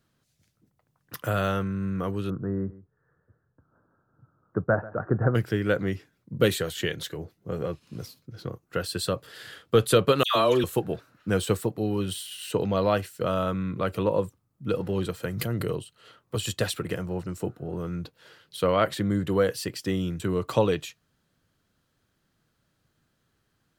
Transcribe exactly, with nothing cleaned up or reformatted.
Um, I wasn't the the best academically. Let me basically I was shit in school. I, I, let's, let's not dress this up, but uh, but no, I always football. No, so football was sort of my life. Um, like a lot of little boys, I think, and girls. I was just desperate to get involved in football, and so I actually moved away at sixteen to a college.